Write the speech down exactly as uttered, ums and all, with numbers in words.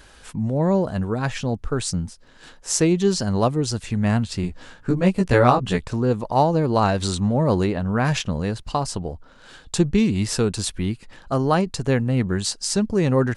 moral and rational persons, sages and lovers of humanity, who make it their object to live all their lives as morally and rationally as possible, to be, so to speak, a light to their neighbors simply in order